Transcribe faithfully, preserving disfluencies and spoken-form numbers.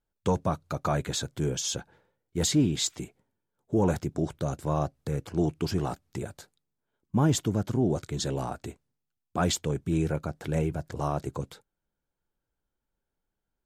topakka kaikessa työssä ja siisti, huolehti puhtaat vaatteet, luuttusi lattiat. Maistuvat ruuatkin se laati, paistoi piirakat, leivät, laatikot.